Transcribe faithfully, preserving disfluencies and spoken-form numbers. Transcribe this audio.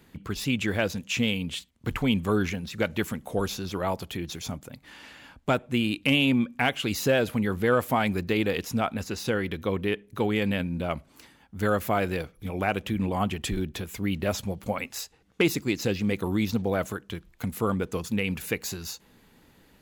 procedure hasn't changed between versions. You've got different courses or altitudes or something. But the AIM actually says when you're verifying the data, it's not necessary to go di- go in and uh, verify the you know, latitude and longitude to three decimal points. Basically, it says you make a reasonable effort to confirm that those named fixes